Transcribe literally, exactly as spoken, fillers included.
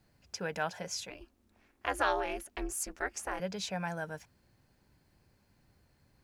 to adult history. As always, I'm super excited to share my love of